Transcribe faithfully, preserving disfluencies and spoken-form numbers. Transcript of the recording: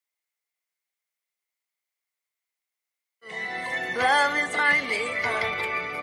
Love is my maker.